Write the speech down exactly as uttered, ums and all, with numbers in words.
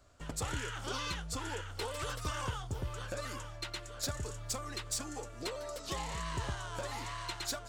Turn your hood to a war zone. Hey, chopper, turn it to a war zone. Hey, chopper.